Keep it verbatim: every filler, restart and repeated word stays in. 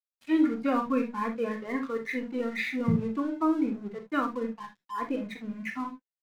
天主教会法典联合制定适用于东方领域的教会法法典之名称，